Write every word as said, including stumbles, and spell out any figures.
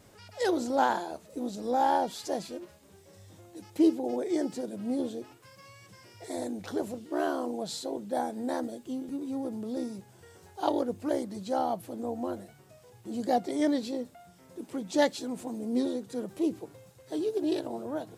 It was live. It was a live session. The people were into the music, and Clifford Brown was so dynamic, you, you, you wouldn't believe. I would have played the job for no money. You got the energy, the projection from the music to the people, and you can hear it on the record.